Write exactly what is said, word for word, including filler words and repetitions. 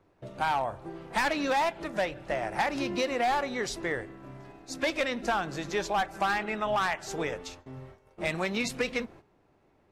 Power. How do you activate that? How do you get it out of your spirit? Speaking in tongues is just like finding a light switch. And when you speak in